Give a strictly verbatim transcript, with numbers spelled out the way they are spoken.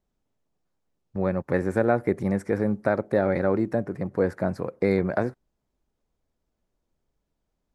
Bueno, pues esas son las que tienes que sentarte a ver ahorita en tu tiempo de descanso. Eh, ¿has